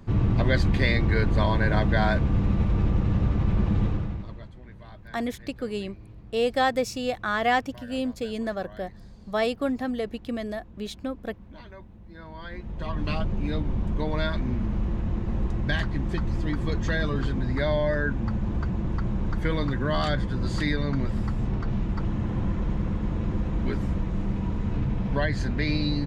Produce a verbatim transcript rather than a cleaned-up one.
I've got some canned goods on it. I've got I've got twenty-five pounds. അനുഷ്ഠിക്കുകയും ഏകാദശിയെ ആരാധിക്കുകയും ചെയ്യുന്നവർക്ക് വൈകുണ്ഠം ലഭിക്കുമെന്ന് Vishnu backing fifty-three foot trailers into the yard, filling the garage to the ceiling with with rice and beans.